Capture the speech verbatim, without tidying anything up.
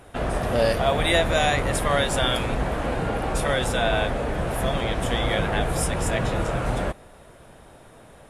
Right. Uh, what do you have uh, as far as um, as far as uh, filming? I'm sure you gotta have six sections.